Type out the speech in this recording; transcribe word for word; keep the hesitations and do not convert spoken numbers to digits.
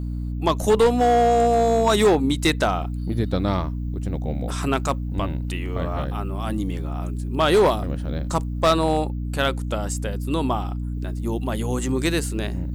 まあ子供はよう見てた見てたなうちの子も花かっぱっていう、うんはいはい、あのアニメがあるんですよ。まあ要は、ね、カッパのキャラクターしたやつのまあなんてよまあ幼児向けですね、